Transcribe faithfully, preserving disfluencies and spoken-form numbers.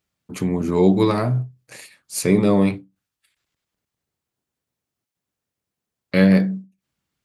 Último jogo lá, sei não, hein? É,